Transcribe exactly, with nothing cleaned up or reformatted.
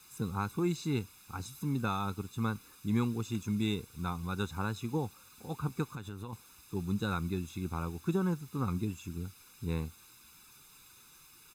승. 아, 소희씨 아쉽습니다. 그렇지만 임용고시 준비 나, 마저 잘하시고 꼭 합격하셔서 또 문자 남겨주시길 바라고 그 전에도 또 남겨주시고요. 예.